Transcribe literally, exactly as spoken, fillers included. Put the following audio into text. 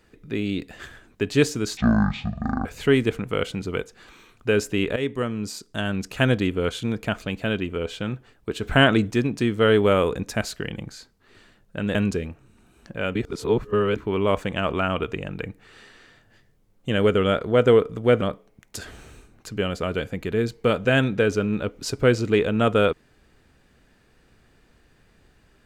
The the gist of the story, three different versions of it. There's the Abrams and Kennedy version, the Kathleen Kennedy version, which apparently didn't do very well in test screenings. And the ending, uh, people were laughing out loud at the ending. You know, whether or not, whether whether or not, to be honest, I don't think it is. But then there's an, a, supposedly another